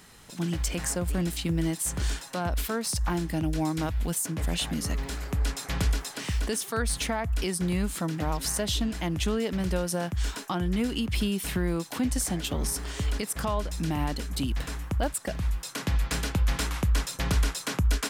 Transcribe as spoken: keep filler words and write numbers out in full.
when he takes over in a few minutes. But first, I'm gonna warm up with some fresh music. This first track is new from Ralph Session and Juliet Mendoza on a new E P through Quintessentials. It's called Mad Deep. Let's go.